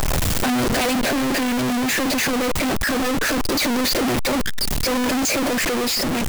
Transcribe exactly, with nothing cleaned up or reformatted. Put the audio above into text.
Current হওয়ার কারণে মানুষ হচ্ছে সবাই খাবার সব কিছু বুঝতে পারতো, যেমন গাছের কষ্ট বুঝতে পারতো।